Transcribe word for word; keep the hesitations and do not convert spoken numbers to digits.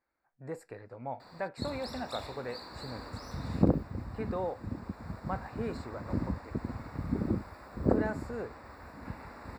ですけれども、だから木曽義仲はそこで死ぬんですけど、まだ兵士は残ってる。プラス